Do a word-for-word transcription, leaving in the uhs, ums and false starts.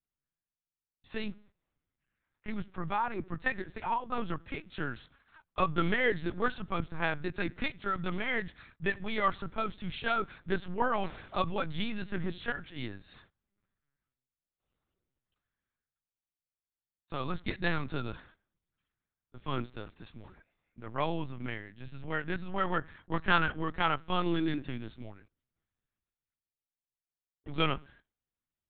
See, he was providing a protector. See, all those are pictures of the marriage that we're supposed to have. It's a picture of the marriage that we are supposed to show this world of what Jesus and his church is. So let's get down to the the fun stuff this morning. The roles of marriage. This is where this is where we're we're kind of we're kind of funneling into this morning. I'm gonna